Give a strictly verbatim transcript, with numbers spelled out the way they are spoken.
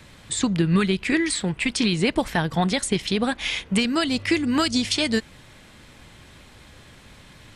soupes de molécules sont utilisées pour faire grandir ces fibres, des molécules modifiées de